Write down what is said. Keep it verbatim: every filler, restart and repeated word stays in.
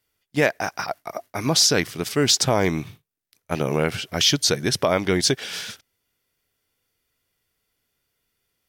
Yeah, I, I, I must say, for the first time, I don't know if I should say this, but I'm going to.